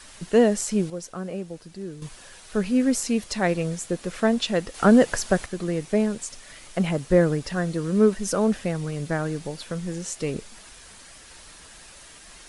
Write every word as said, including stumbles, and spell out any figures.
This he was unable to do, for he received tidings that the French had unexpectedly advanced, and had barely time to remove his own family and valuables from his estate.